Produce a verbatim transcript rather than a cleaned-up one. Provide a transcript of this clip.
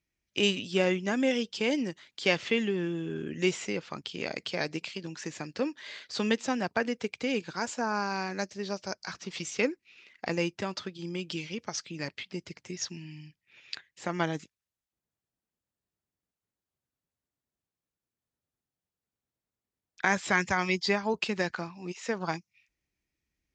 Et il y a une Américaine qui a fait le l'essai, enfin qui a qui a décrit donc ses symptômes. Son médecin n'a pas détecté et grâce à l'intelligence a artificielle, elle a été entre guillemets «guérie» parce qu'il a pu détecter son sa maladie. Ah, c'est intermédiaire? OK, d'accord. Oui, c'est vrai.